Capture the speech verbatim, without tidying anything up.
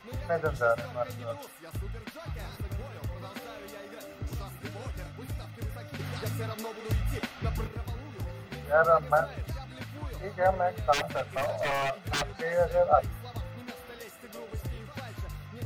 Neden zaten var? यार मैं ठीक है मैं काम करता हूँ और आपके अगर